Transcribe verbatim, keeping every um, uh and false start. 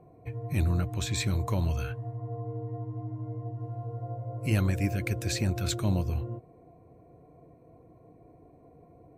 en una posición cómoda. Y a medida que te sientas cómodo,